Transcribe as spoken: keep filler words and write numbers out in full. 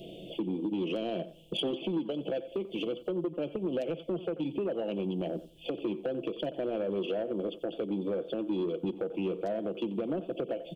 c'est des, des gens... C'est aussi des bonnes pratiques. Je reste pas une bonne pratique, mais la responsabilité d'avoir un animal. Ça, c'est pas une question à prendre à la légère, une responsabilisation des, des propriétaires. Donc, évidemment, ça fait partie